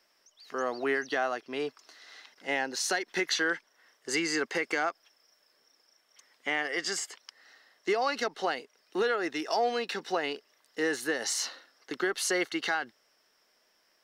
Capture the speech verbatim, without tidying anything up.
for a weird guy like me. And the sight picture is easy to pick up. And it just, the only complaint, literally the only complaint is this. The grip safety kind of